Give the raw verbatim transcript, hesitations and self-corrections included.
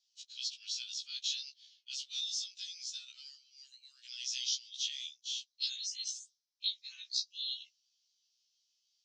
of customer satisfaction, as well as some things that are more organizational change. How does this impact the